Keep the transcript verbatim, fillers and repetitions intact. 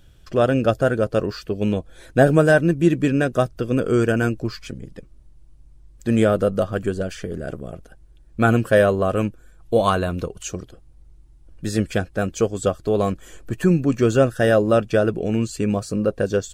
Quşların qatar-qatar uçduğunu, nəğmələrini bir-birinə qatdığını öyrənən quş kimi idim. Dünyada daha gözəl şeylər vardı. Mənim xəyallarım o aləmdə uçurdu. Bizim kənddən çox uzaqda olan bütün bu gözəl xəyallar gəlib onun simasında təcəssüm